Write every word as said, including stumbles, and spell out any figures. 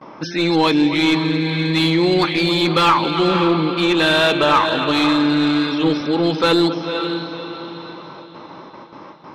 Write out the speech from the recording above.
والجن يوحي بعضهم إلى بعض زخرف القول